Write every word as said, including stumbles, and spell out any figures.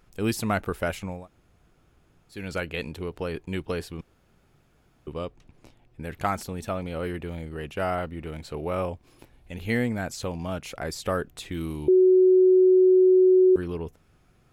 at least in my professional life. As soon as I get into a place, new place, move up, and they're constantly telling me, oh, you're doing a great job, you're doing so well. And hearing that so much, I start to every little